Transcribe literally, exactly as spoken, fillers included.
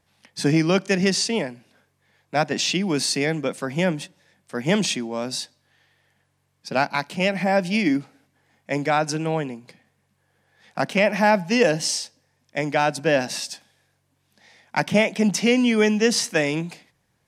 So he looked at his sin. Not that she was sin, but for him, for him she was. He said, I, I can't have you and God's anointing. I can't have this and God's best. I can't continue in this thing